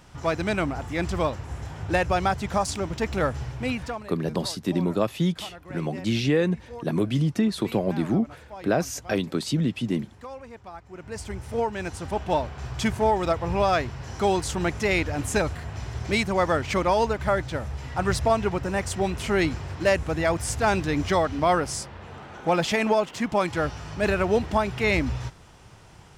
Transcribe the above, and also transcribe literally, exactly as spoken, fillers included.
by the minimum at the interval. Led by Matthew Costello in particular. Comme la densité démographique, le manque d'hygiène, la mobilité sont au rendez-vous, place à une possible épidémie. Goals from McDade and Silk. Meath, however, showed all their character and responded with the next one three, led by the outstanding Jordan Morris. While a Shane Walsh two-pointer made it a one-point game,